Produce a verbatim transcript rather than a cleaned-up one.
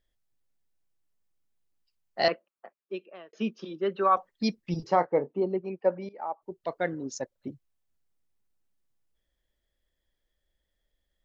एक एक ऐसी चीज है जो आपकी पीछा करती है लेकिन कभी आपको पकड़ नहीं सकती।